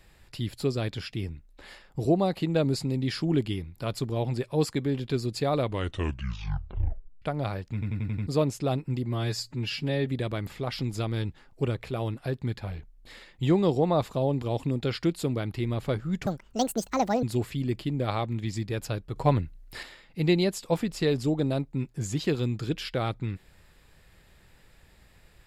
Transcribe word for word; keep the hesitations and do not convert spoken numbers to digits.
tief zur Seite stehen. Roma-Kinder müssen in die Schule gehen. Dazu brauchen sie ausgebildete Sozialarbeiter, die sie Stange halten. Sonst landen die meisten schnell wieder beim Flaschensammeln oder klauen Altmetall. Junge Roma-Frauen brauchen Unterstützung beim Thema Verhütung. Längst nicht alle wollen so viele Kinder haben, wie sie derzeit bekommen. In den jetzt offiziell sogenannten sicheren Drittstaaten